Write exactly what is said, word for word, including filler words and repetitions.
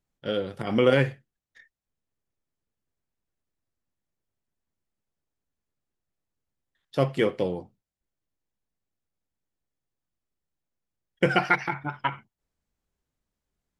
เออถามมาเลยชอบเกียวโต